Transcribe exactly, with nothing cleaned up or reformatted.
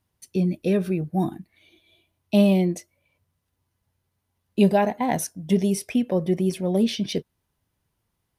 in everyone. And you got to ask, do these people, do these relationships